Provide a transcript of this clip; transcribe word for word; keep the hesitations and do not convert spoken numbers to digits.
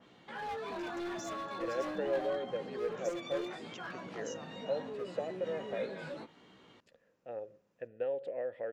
And I pray, O Lord, that we would have hearts to hear, help to soften our hearts, um, and melt our hearts